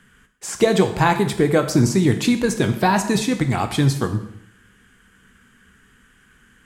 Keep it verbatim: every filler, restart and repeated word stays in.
Schedule package pickups and see your cheapest and fastest shipping options from